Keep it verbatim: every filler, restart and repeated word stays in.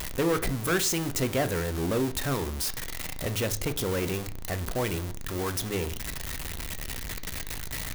They were conversing together in low tones, and gesticulating and pointing towards me.